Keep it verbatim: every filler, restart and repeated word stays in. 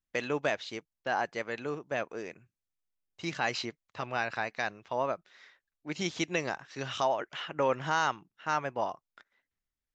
เป็นรูปแบบชิปแต่อาจจะเป็นรูปแบบอื่นที่คล้ายชิปทำงานคล้ายกันเพราะว่าแบบวิธีคิดหนึ่งอ่ะคือเขาโดนห้ามห้ามไม่บอก